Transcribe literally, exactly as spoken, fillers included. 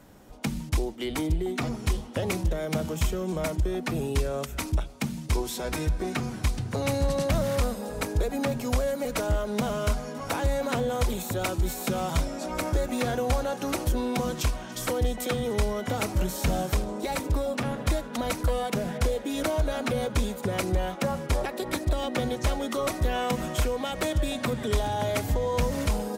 Oobly lily. Anytime I go show my baby off. Go sadepe. Mm-hmm. Baby make you way make a ma. I am a love bisa bisa. Baby I don't wanna do too much. So anything you want I preserve. Yeah you go take my card. Baby run and the beat na na. I take it up anytime we go down. Show my baby good life. Oh.